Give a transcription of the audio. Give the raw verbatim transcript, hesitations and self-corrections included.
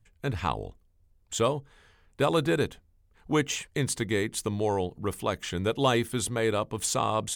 and howl. So Della did it, which instigates the moral reflection that life is made up of sobs